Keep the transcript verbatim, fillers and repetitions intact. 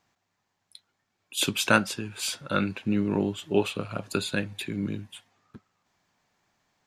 Substantives and numerals also have the same two moods.